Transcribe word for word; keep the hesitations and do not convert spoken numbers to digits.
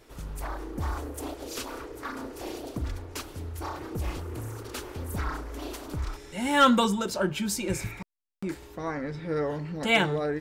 Damn, those lips are juicy as f. Fine as hell. Damn.